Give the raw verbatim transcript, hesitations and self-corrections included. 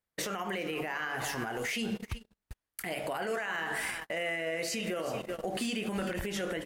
questo nome le lega insomma allo sci. Ecco, allora eh, Silvio o Kiri come preferisco che